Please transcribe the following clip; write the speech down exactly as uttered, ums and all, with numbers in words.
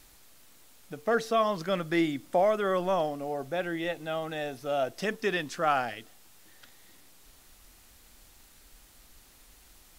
The first song is going to be Farther Alone, or better yet known as uh, Tempted and Tried.